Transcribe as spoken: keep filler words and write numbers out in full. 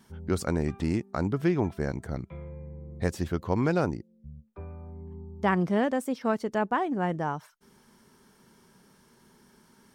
wie aus einer Idee eine Bewegung werden kann. Herzlich willkommen, Melanie. Danke, dass ich heute dabei sein darf.